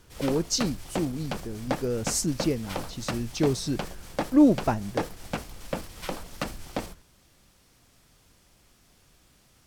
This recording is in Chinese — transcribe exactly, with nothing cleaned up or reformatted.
国际注意的一个事件啊，其实就是陆版的